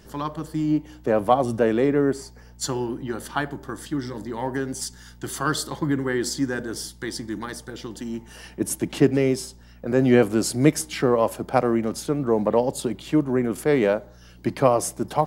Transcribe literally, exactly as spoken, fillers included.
Encephalopathy, there are vasodilators, so you have hypoperfusion of the organs. The first organ where you see that is basically my specialty. It's the kidneys. And then you have this mixture of hepatorenal syndrome, but also acute renal failure, because the toxin